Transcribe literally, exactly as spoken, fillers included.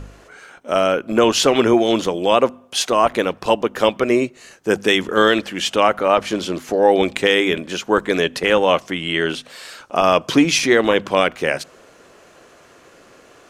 uh, know someone who owns a lot of stock in a public company that they've earned through stock options and four oh one k and just working their tail off for years, uh, please share my podcast.